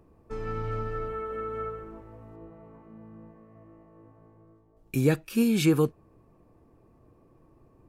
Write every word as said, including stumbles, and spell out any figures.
Jaký život